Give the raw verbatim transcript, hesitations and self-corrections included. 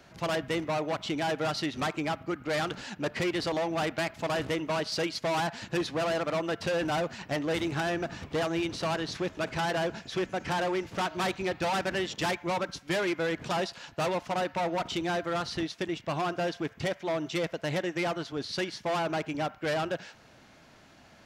Followed then by Watching Over Us, who's making up good ground. Makita's a long way back, followed then by Ceasefire, who's well out of it on the turn though, and leading home down the inside is Swift Mikado. Swift Mikado in front, making a dive, and it is Jake Roberts very, very close. They were followed by Watching Over Us, who's finished behind those with Teflon Jeff. At the head of the others was Ceasefire making up ground.